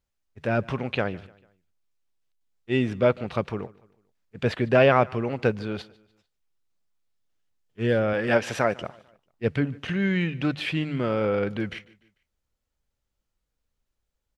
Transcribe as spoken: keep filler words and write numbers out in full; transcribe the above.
Et t'as Apollon qui arrive. Et il se bat contre Apollon. Et parce que derrière Apollon, t'as Zeus. Et, euh, et, euh, ça s'arrête là. Il n'y a pas eu plus d'autres films euh, depuis.